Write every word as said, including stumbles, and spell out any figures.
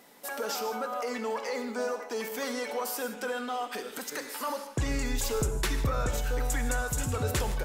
Special met honderdéén weer op tv, ik was in trainen. Hey bitch, kijk naar mijn t-shirt, die patch, ik vind het, dat is Tomka.